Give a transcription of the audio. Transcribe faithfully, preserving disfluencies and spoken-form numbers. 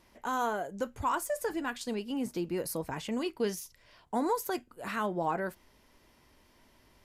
Uh, the process of him actually making his debut at Seoul Fashion Week was almost like how water